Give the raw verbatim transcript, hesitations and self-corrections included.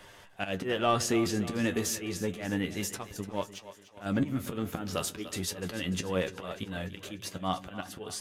Uh, did it last season, doing it this season again, and it, it's tough to watch. Um, and even Fulham fans that I speak to say they don't enjoy it, but you know it keeps them up, and that's what